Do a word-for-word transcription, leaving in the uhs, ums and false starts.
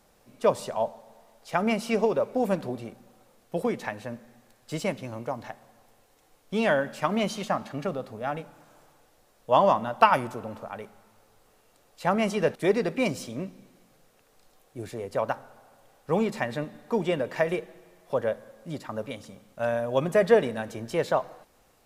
较小，墙面细厚的部分土体不会产生极限平衡状态，因而墙面隙上承受的土压力往往呢大于主动土压力。墙面隙的绝对的变形有时也较大，容易产生构件的开裂或者异常的变形。呃，我们在这里呢仅介绍